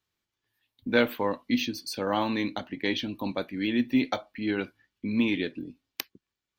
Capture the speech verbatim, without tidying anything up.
Therefore, issues surrounding application compatibility appeared immediately.